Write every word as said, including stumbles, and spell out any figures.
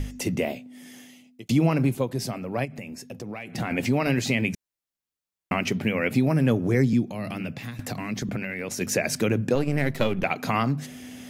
today. If you want to be focused on the right things at the right time, if you want to understand exactly entrepreneur, if you want to know where you are on the path to entrepreneurial success, go to billionaire code dot com.